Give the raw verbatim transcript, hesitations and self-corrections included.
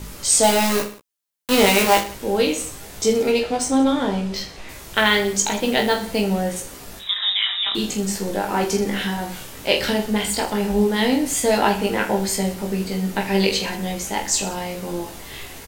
So, you know, like, boys didn't really cross my mind. And I think another thing was eating disorder. I didn't have, it kind of messed up my hormones. So I think that also probably didn't, like I literally had no sex drive or